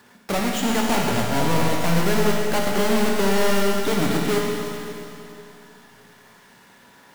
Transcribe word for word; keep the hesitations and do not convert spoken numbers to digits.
τραβήξουν για πάντα. Αλλά ανεβαίνουν κάθε χρόνο με το ίδιο.